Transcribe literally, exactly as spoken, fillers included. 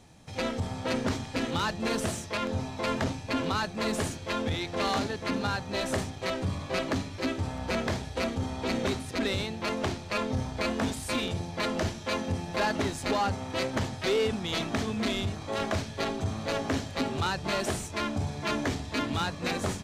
Madness, madness, we call it madness. It's plain to see, that is what they mean to me. Madness, madness.